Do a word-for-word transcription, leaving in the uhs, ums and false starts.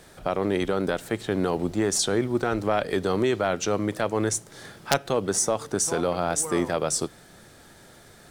رهبران ایران در فکر نابودی اسرائیل بودند و ادامه برجام میتوانست حتی به ساخت سلاح هسته‌ای توسط